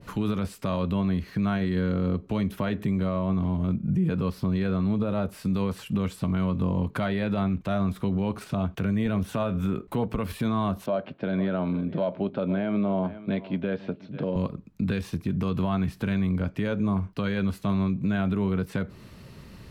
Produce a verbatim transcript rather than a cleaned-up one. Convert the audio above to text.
uzrasta od onih naj point fightinga, ono, di je doslovno jedan udarac, došao sam evo do K jedan, tajlandskog boksa. Treniram sad ko profesionalac, svaki treniram dva puta dnevno, nekih deset do deset do dvanaest treninga tjedno. To je jednostavno nema drugog recepta.